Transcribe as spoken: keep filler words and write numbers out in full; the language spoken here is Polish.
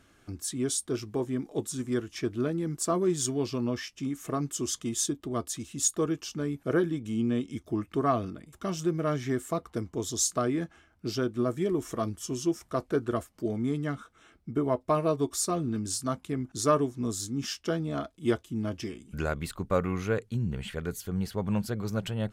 Jest też bowiem odzwierciedleniem całej złożoności francuskiej sytuacji historycznej, religijnej i kulturalnej. W każdym razie faktem pozostaje, że dla wielu Francuzów katedra w płomieniach była paradoksalnym znakiem zarówno zniszczenia, jak i nadziei. Dla biskupa Rouget innym świadectwem niesłabnącego znaczenia